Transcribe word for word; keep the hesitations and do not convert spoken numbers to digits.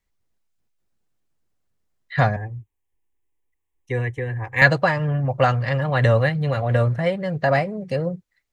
Trời ơi, chưa chưa thật. À tôi có ăn một lần, ăn ở ngoài đường ấy, nhưng mà ngoài đường thấy nó người ta bán kiểu